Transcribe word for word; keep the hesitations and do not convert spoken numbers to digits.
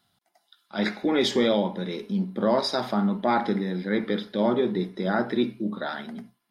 Alcune sue opere in prosa fanno parte del repertorio dei teatri ucraini.